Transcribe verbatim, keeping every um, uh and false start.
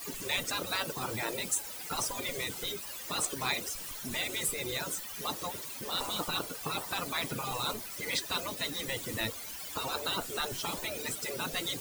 నేచర్లాండ్ Organics, kasuri methi, first bites, baby cereals ಮತ್ತು mama's earth after bite roll on ಇವಿಷ್ಟನ್ನು ತೆಗಿಬೇಕಿದೆ. ಅವನ್ನ ನನ್ನ shopping list ಇಂದ ತೆಗಿ.